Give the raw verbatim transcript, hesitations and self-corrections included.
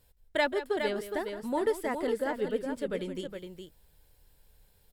ప్రభుత్వ వ్యవస్థ మూడు శాఖలుగా విభజించబడింది.